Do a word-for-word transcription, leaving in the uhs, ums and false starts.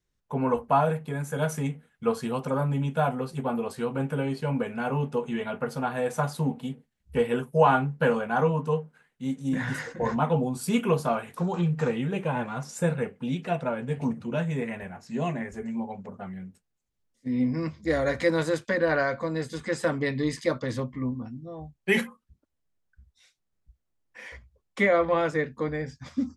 Como los padres quieren ser así, los hijos tratan de imitarlos y cuando los hijos ven televisión ven Naruto y ven al personaje de Sasuke, que es el Juan, pero de Naruto, y, y, y se forma como un ciclo, ¿sabes? Es como increíble que además se replica a través de culturas y de generaciones ese mismo comportamiento. Sí, mm, y ahora que no se esperará con estos que están viendo que a Peso Pluma, no. ¿Qué vamos a hacer con eso?